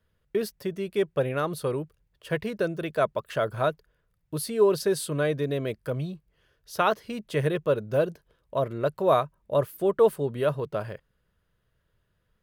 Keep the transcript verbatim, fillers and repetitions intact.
इस स्थिति के परिणामस्वरूप छठिं तंत्रिका पक्षाघात, उसी ओर से सुनाई देने में कमी, साथ ही चेहरे पर दर्द और लकवा और फ़ोटोफ़ोबिया होता है।